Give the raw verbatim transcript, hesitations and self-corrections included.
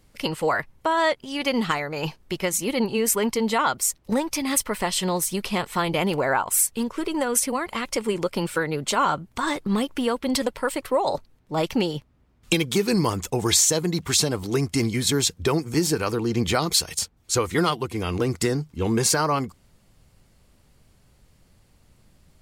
looking for. But you didn't hire me because you didn't use LinkedIn Jobs. LinkedIn has professionals you can't find anywhere else, including those who aren't actively looking for a new job, but might be open to the perfect role, like me. In a given month, over seventy percent of LinkedIn users don't visit other leading job sites. So if you're not looking on LinkedIn, you'll miss out on